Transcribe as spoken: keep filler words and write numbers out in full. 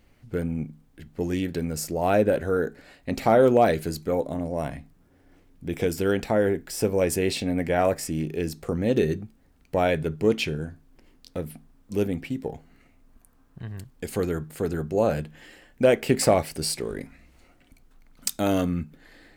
been believed in this lie that her entire life is built on a lie, because their entire civilization in the galaxy is permitted by the butcher of living people mm-hmm. for their for their blood. That kicks off the story. Um,